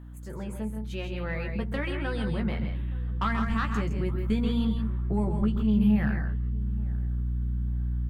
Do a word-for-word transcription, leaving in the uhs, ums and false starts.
Constantly since January, but thirty million women are impacted with thinning or weakening hair.